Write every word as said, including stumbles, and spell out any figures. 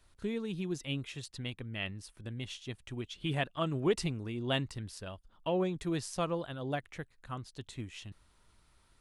Clearly he was anxious to make amends for the mischief to which he had unwittingly lent himself, owing to his subtle and electric constitution.